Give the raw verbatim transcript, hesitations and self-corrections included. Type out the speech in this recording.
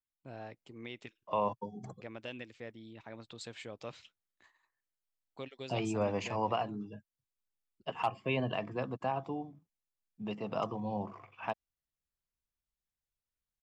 فكمية اه هو- الجمدان اللي فيها دي حاجة ما تتوصفش يا طفل. كل جزء أحسن ايوه من يا باشا، هو التاني. بقى ال- حرفيا الاجزاء بتاعته بتبقى دمار.